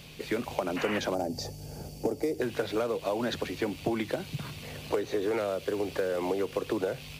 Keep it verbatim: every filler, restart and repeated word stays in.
Juan Antonio Samaranch. ¿Por qué el traslado a una exposición pública? Pues es una pregunta muy oportuna.